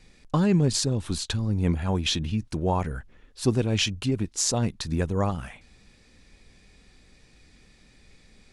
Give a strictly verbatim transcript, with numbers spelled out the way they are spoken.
I myself was telling him how he should heat the water so that I should give its sight to the other eye.